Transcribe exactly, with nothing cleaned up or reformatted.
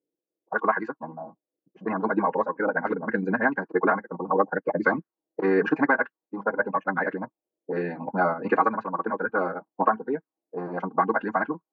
حاجات كلها حديثه يعني ما مش الدنيا عندهم قديمه او تراث او كده، يعني اغلب الاماكن اللي نزلناها يعني كانت كلها اماكن كانت كلها حاجات حديثه يعني. آه مشكلتي هناك بقى الاكل، في مشكله الاكل ما بعرفش اعمل معايا اكل هناك. آه احنا يمكن اتعزمنا مثلا مرتين او ثلاثه في مطاعم تركيه آه عشان تبقى عندهم اكل ينفع ناكله،